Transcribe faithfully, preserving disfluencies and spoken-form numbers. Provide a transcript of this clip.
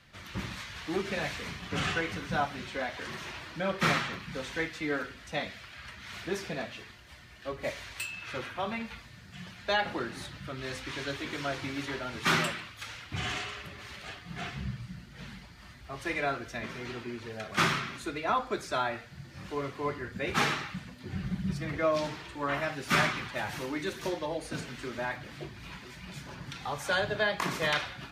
Blue connection goes straight to the top of the extractor. Middle connection goes straight to your tank. This connection. Okay, so coming backwards from this, because I think it might be easier to understand. I'll take it out of the tank, maybe it'll be easier that way. So the output side, quote unquote, your vapor, is going to go to where I have this vacuum tap, where we just pulled the whole system to a vacuum. Outside of the vacuum tap,